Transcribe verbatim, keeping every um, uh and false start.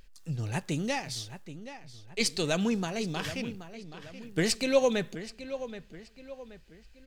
No la tengas. No la tengas. No la Esto tengas. Da muy mala imagen. Muy mala imagen. Pero es que luego me... Pero es que luego me... Pero es que luego me... Pero es que luego me